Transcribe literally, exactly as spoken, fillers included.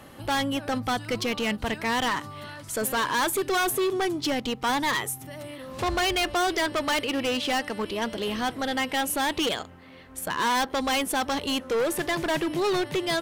datangi tempat kejadian perkara. Sesaat situasi menjadi panas. Pemain Nepal dan pemain Indonesia kemudian terlihat menenangkan Sadil saat pemain Sabah itu sedang beradu mulut dengan